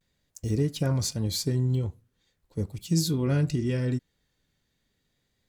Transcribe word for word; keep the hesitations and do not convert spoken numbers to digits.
Era ekyamusanyusa ennyo kwe kukizuula nti lyali